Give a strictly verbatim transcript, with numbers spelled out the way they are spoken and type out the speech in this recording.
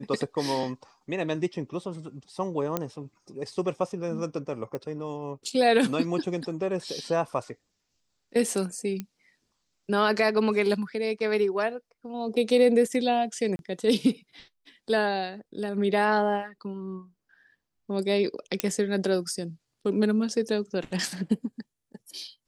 Entonces, como, mira, me han dicho incluso son hueones, son, es súper fácil de entenderlos, ¿cachai? No, claro. No hay mucho que entender, es, sea fácil. Eso, sí. No, acá como que las mujeres hay que averiguar como qué quieren decir las acciones, ¿cachai? La, la mirada, como, como que hay, hay que hacer una traducción. Menos mal soy traductora.